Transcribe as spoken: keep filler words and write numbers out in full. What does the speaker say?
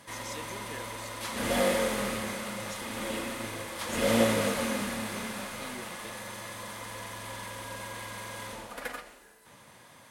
Si aggiunge la possibilità